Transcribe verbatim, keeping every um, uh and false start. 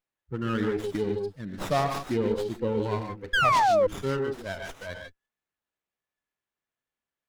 entrepreneurial skills and the soft skills to go along with the customer service aspect